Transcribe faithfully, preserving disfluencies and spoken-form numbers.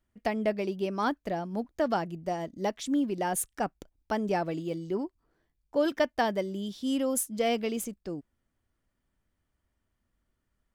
ತಂಡಗಳಿಗೆ ಮಾತ್ರ ಮುಕ್ತವಾಗಿದ್ದ ಲಕ್ಷ್ಮೀವಿಲಾಸ್ ಕಪ್ ಪಂದ್ಯಾವಳಿಯಲ್ಲೂ ಕೋಲ್ಕತ್ತಾದಲ್ಲಿ ಹೀರೋಸ್ ಜಯಗಳಿಸಿತ್ತು.